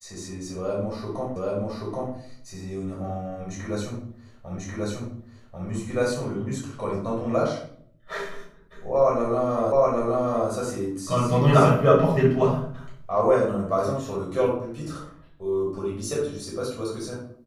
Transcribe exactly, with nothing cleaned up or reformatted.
C'est c'est- c'est vraiment choquant, vraiment choquant. C'est en musculation, en musculation, en musculation, le muscle, quand les tendons lâchent, oh là là, oh là là, ça c'est. c'est- Quand le tendon il c'est- n'arrive plus à porter le poids. Ah ouais, non, mais par exemple sur le curl pupitre, euh, pour les biceps, je sais pas si tu vois ce que c'est.